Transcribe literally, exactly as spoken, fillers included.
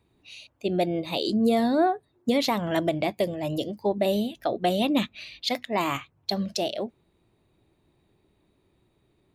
Thì mình hãy nhớ nhớ rằng là mình đã từng là những cô bé, cậu bé nè, rất là trong trẻo.